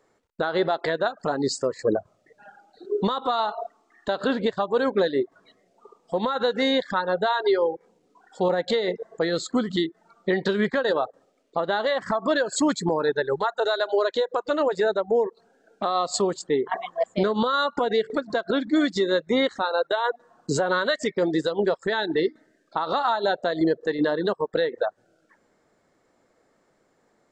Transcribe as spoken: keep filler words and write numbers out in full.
دا غي باقاعده پرانیستو شوله. ما په تقریر کې خبرې وکړلې خو ما د دې خاندان یو خورکې په یو سکول کې انټرویو کړې وه او د هغې خبرې او سوچ مې اورېدلی ما ته د مورکې پته نه وه چې دا د مور سوچ دی. نو ما په دې خپل تقریر کې وویل چې د دې خاندان زنانه چې کوم دي زموږ خویندې هغه اعلی تعلیم یافتې نارینه خو پرېږده